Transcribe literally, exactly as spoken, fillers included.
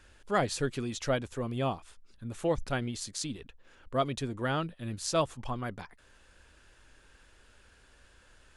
Thrice Hercules tried to throw me off, and the fourth time he succeeded, brought me to the ground and himself upon my back.